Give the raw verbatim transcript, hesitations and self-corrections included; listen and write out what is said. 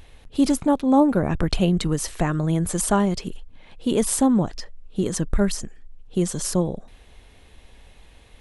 He does not longer appertain to his family and society. He is somewhat. He is a person. He is a soul.